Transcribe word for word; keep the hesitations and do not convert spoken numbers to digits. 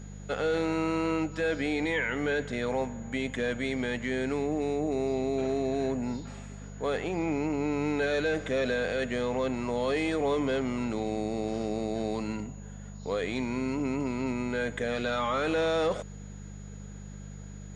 أنت بنعمة ربك بمجنون وإن لك لأجرا غير ممنون وإنك لعلى